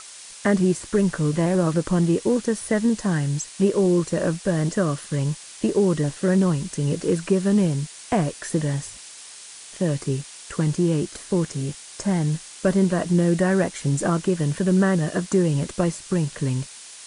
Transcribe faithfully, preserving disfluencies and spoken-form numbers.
And he sprinkled thereof upon the altar seven times. The altar of burnt offering, the order for anointing it is given in Exodus thirty, twenty-eight to forty, ten, but in that no directions are given for the manner of doing it by sprinkling.